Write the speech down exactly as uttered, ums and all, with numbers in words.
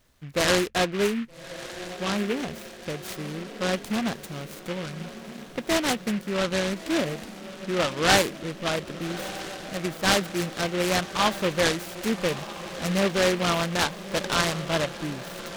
Very ugly? Why, yes, said she, for I cannot tell a story. But then I think you are very good. You are right, replied the beast, and besides being ugly, I am also very stupid. I know very well enough that I am but a beast.